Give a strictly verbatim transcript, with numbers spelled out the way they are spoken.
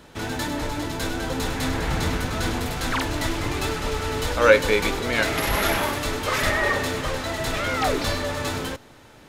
Alright, baby, come here.